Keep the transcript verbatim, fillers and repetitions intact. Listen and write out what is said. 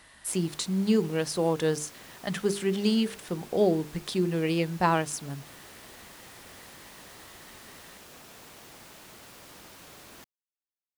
received numerous orders, and was relieved from all pecuniary embarrassment.